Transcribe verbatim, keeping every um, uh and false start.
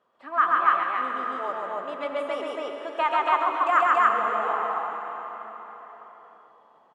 ข้างหลังเนี่ยมีกี่คนมีเป็นสิบคือแกต้องแกต้องทุกอย่าง